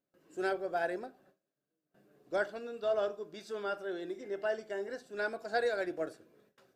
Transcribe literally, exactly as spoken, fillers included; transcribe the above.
चुनावको बारेमा गठबन्धन दलहरूको बीचमा मात्र होइन कि नेपाली कांग्रेस चुनावमा कसरी अगाडि बढ्छ